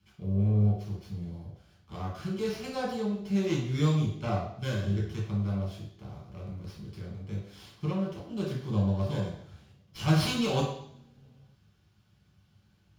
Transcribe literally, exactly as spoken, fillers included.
오 그렇군요. 아 크게 세 가지 형태의 유형이 있다. 네. 이렇게 판단할 수 있다라는 말씀을 드렸는데 그러면 조금 더 짚고 넘어가서 네. 자신이 어